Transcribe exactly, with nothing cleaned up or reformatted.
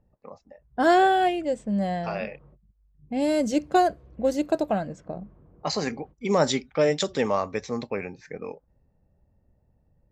ってますね。ああ、いいですね。はい。えー、実家、ご実家とかなんですか？あ、そうですね。ご今、実家に、ちょっと今、別のとこいるんですけど、